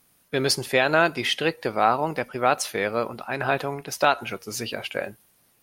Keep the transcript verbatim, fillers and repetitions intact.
Wir müssen ferner die strikte Wahrung der Privatsphäre und Einhaltung des Datenschutzes sicherstellen.